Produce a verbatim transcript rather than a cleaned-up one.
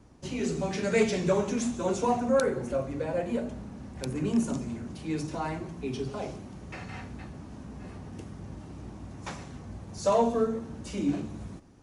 T is a function of h, and don't, do, don't swap the variables. That would be a bad idea, because they mean something here. T is time, h is height. Solve for t